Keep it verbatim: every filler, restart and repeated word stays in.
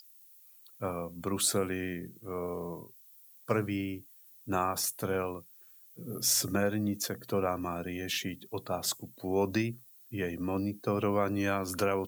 v Bruseli prvý nástrel smernice, ktorá má riešiť otázku pôdy, jej monitorovania, zdravotného